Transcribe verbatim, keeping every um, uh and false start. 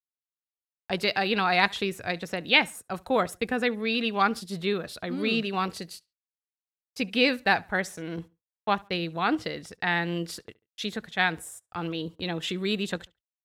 I did, uh, you know, I actually, I just said, yes, of course, because I really wanted to do it. I mm. really wanted to give that person what they wanted. And she took a chance on me. You know, she really took